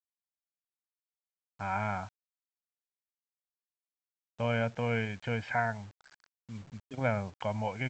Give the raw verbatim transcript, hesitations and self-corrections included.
À, tôi tôi chơi sang, tức là có mỗi cái